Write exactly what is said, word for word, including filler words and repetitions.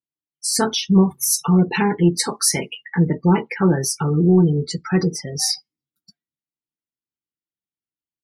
Such moths are apparently toxic, and the bright colors are a warning to predators.